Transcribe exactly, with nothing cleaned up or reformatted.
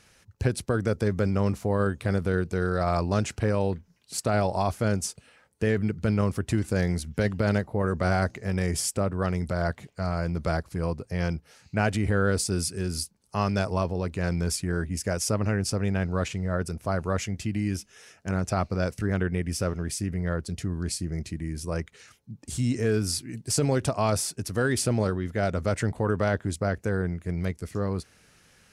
Pittsburgh that they've been known for, kind of their their uh, lunch pail style offense. They've been known for two things: Big Ben at quarterback and a stud running back uh, in the backfield. And Najee Harris is is on that level again this year. He's got seven hundred seventy-nine rushing yards and five rushing T Ds, and on top of that, three hundred eighty-seven receiving yards and two receiving T Ds. Like, he is similar to us. It's very similar. We've got a veteran quarterback who's back there and can make the throws.